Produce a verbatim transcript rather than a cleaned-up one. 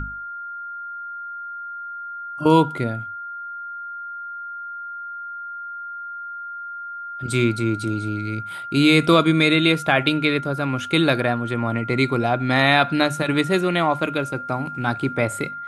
Okay. जी जी जी जी जी, ये तो अभी मेरे लिए स्टार्टिंग के लिए थोड़ा सा मुश्किल लग रहा है मुझे, मॉनेटरी कोलैब मैं अपना सर्विसेज उन्हें ऑफर कर सकता हूँ ना कि पैसे।